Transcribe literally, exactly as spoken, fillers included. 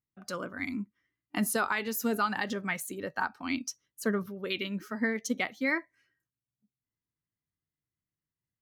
delivering. And so I just was on the edge of my seat at that point, sort of waiting for her to get here.